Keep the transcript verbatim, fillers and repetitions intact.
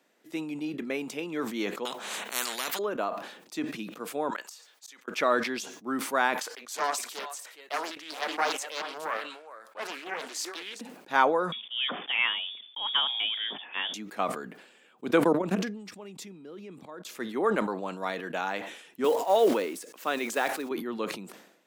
everything you need to maintain your vehicle and level it up to peak performance. Superchargers, roof racks, exhaust kits, L E D headlights, and more. Whether you're into speed, power, you covered. With over one hundred twenty-two million parts for your number one ride or die, you'll always find exactly what you're looking for.